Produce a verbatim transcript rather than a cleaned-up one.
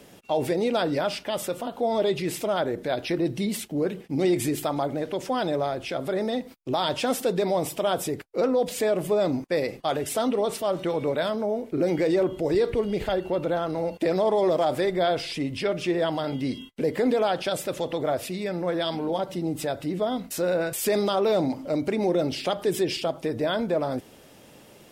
Au venit la Iași ca să facă o înregistrare pe acele discuri, nu exista magnetofoane la acea vreme. La această demonstrație îl observăm pe Alexandru Osvald Teodoreanu, lângă el poetul Mihai Codreanu, tenorul Ravega și George Iamandi. Plecând de la această fotografie, noi am luat inițiativa să semnalăm, în primul rând, șaptezeci și șapte de ani de la